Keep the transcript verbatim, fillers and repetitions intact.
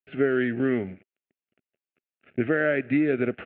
very room. The very idea that a